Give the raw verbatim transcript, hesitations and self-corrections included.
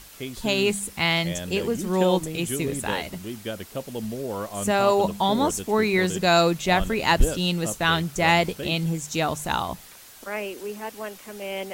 cases, case, and, and it was ruled me, a Julie, suicide. We've got a couple of more on so, top of the almost four years ago, Jeffrey Epstein was found dead in his jail cell. Right. We had one come in